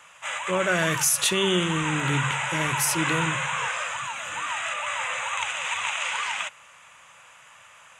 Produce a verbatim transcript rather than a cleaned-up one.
What an extended accident.